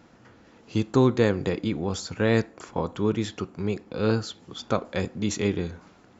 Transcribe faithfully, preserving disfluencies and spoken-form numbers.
he told them that IT was rare for tourists to make A stop at this area